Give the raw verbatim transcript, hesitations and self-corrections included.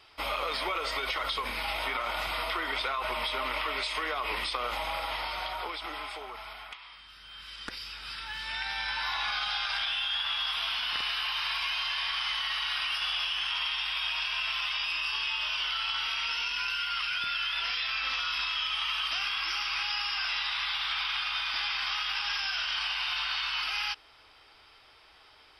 As well as the tracks on, you know, previous albums, you know, I mean, previous three albums, so always moving forward.